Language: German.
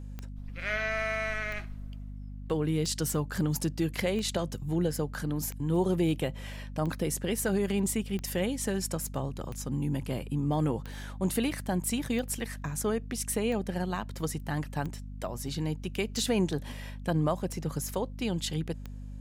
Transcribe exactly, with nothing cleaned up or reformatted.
Polyester-Socken aus der Türkei statt Wollsocken aus Norwegen. Dank der Espresso-Hörerin Sigrid Frey soll es das bald also nicht mehr geben im Manor. Und vielleicht haben Sie kürzlich auch so etwas gesehen oder erlebt, wo Sie gedacht haben, das ist ein Etikettenschwindel. Dann machen Sie doch ein Foto und schreiben